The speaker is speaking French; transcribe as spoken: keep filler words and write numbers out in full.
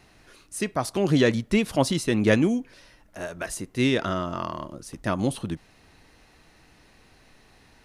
C'est parce qu'en réalité, Francis Ngannou, euh, bah, c'était un, c'était un monstre de...